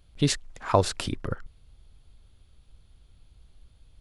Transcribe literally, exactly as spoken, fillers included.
his housekeeper.